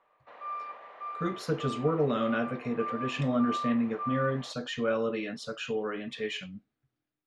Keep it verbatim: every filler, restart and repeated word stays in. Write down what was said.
Groups such as Word Alone advocate a traditional understanding of marriage, sexuality, and sexual orientation.